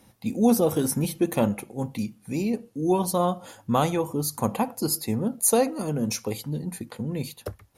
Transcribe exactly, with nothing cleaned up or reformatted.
Die Ursache ist nicht bekannt und die W-Ursa-Majoris-Kontaktsysteme zeigen eine entsprechende Entwicklung nicht.